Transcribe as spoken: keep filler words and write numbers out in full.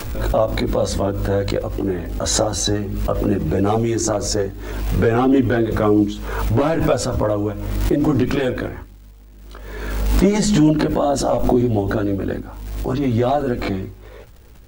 आपके पास वक्त है कि अपने असासे, अपने बेनामी असासे, बेनामी बैंक अकाउंट्स, बाहर पैसा पड़ा हुआ है, इनको डिक्लेयर करें। तीस जून के पास आपको ये मौका नहीं मिलेगा। और ये याद रखें